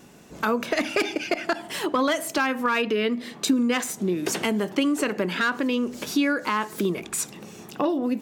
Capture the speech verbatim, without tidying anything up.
Okay. Well, let's dive right in to Nest news and the things that have been happening here at Phoenix. Oh, we